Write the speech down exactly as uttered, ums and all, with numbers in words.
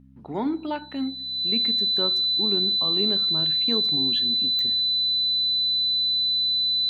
Guon plakken liket it dat Ulen allinnich mar fjild mûzen ite.